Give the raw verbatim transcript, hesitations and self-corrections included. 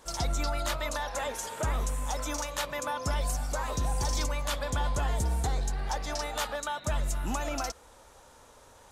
I just went up in my price. I just went up in my price. I just went up in my price. I just went up in my price. Money, my